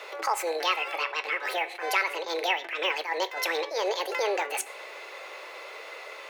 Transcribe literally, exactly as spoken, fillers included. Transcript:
Paulson gathered for that webinar. We'll hear from Jonathan and Gary primarily, though Nick will join in at the end of this